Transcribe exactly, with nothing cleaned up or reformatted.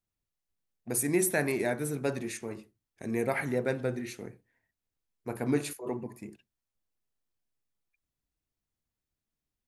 بس انيستا يعني اعتزل بدري شويه، يعني راح اليابان بدري شويه، ما كملش في اوروبا كتير.